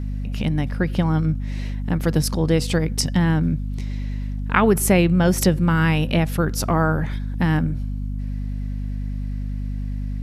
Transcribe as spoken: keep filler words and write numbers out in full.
in the curriculum um, for the school district. Um, I would say most of my efforts are um,